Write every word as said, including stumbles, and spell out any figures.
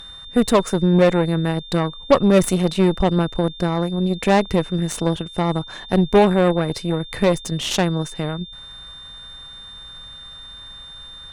Who talks of murdering a mad dog? What mercy had you upon my poor darling, when you dragged her from her slaughtered father, and bore her away to your accursed and shameless harem?